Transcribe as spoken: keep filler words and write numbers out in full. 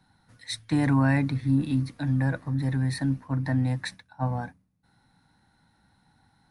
Stay wide, he is under observation for the next hour.